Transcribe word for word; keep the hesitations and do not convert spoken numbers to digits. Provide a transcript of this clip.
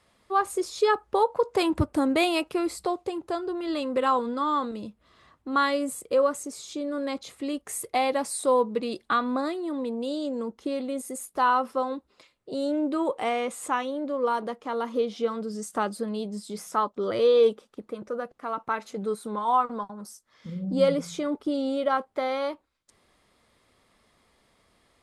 Eu assisti há pouco tempo também, é que eu estou tentando me lembrar o nome, mas eu assisti no Netflix, era sobre a mãe e o menino que eles estavam indo, eh, saindo lá daquela região dos Estados Unidos de Salt Lake, que tem toda aquela parte dos Mormons, e eles Hum, tinham que ir até